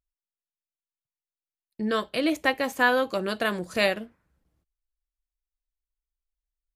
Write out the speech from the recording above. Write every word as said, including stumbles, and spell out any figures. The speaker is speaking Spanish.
No, él está casado con otra mujer.